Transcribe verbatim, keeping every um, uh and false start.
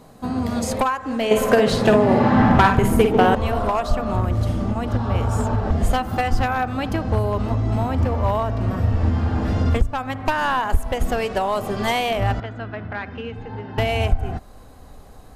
Uns quatro meses que eu estou participando e eu gosto muito, muito mesmo. Essa festa é muito boa, muito ótima, principalmente para as pessoas idosas, né? A pessoa vem para aqui, se diverte.